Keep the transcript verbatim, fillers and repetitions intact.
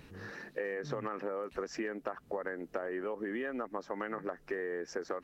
Eh, son alrededor de trescientas cuarenta y dos viviendas más o menos las que se,